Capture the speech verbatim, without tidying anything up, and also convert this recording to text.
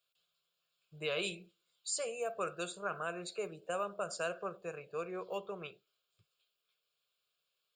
De ahí, seguía por dos ramales que evitaban pasar por territorio otomí.